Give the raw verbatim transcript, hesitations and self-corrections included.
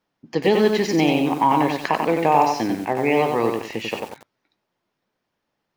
The village's name honors Cutler Dawson, a railroad official.